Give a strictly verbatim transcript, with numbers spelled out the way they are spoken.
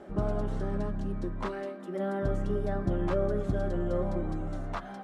Bottles and I keep it quiet. Keep it on low ski, I'm the lowest of the lows.